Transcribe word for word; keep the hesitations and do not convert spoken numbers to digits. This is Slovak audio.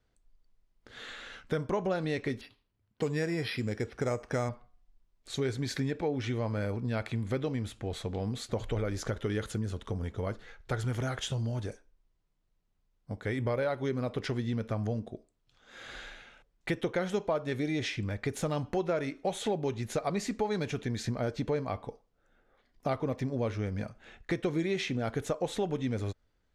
Ten problém je, keď to neriešime, keď skrátka svoje zmysly nepoužívame nejakým vedomým spôsobom z tohto hľadiska, ktorý ja chcem dnes odkomunikovať, tak sme v reakčnom móde. Okay? Iba reagujeme na to, čo vidíme tam vonku. Keď to každopádne vyriešime, keď sa nám podarí oslobodiť sa, a my si povieme, čo ty myslím, a ja ti poviem ako. A ako nad tým uvažujem ja. Keď to vyriešime a keď sa oslobodíme zo